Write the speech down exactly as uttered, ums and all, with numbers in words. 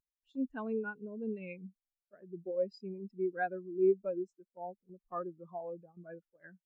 telling not know the name," cried the boy, seeming to be rather relieved by this default on the part of the hollow down by the flare.